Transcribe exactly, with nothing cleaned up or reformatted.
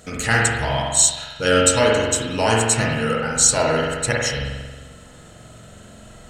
counterparts, they are entitled to life tenure and salary protection.